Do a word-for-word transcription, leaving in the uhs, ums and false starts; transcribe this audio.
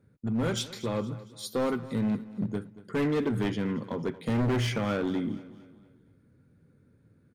The merged club started in the Premier Division of the Cambridgeshire League.